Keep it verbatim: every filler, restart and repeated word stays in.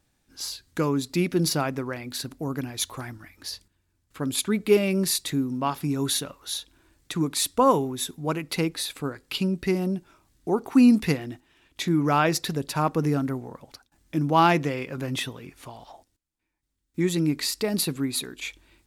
goes deep inside the ranks of organized crime rings, from street gangs to mafiosos, to expose what it takes for a kingpin or queenpin to rise to the top of the underworld and why they eventually fall. Using extensive research,